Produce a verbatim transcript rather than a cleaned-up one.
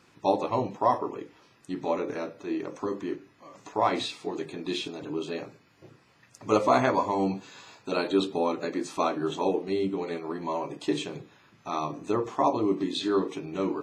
bought the home properly. You bought it at the appropriate price for the condition that it was in. But if I have a home that I just bought, maybe it's five years old, me going in and remodeling the kitchen, um, there probably would be zero to no